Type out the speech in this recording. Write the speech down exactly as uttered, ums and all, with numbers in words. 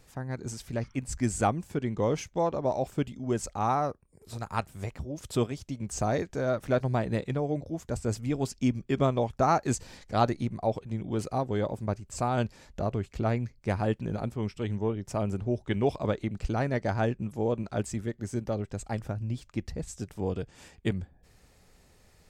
angefangen hat, ist es vielleicht insgesamt für den Golfsport, aber auch für die U S A so eine Art Weckruf zur richtigen Zeit, der vielleicht nochmal in Erinnerung ruft, dass das Virus eben immer noch da ist, gerade eben auch in den U S A, wo ja offenbar die Zahlen dadurch klein gehalten, in Anführungsstrichen wurden, die Zahlen sind hoch genug, aber eben kleiner gehalten wurden, als sie wirklich sind, dadurch, dass einfach nicht getestet wurde im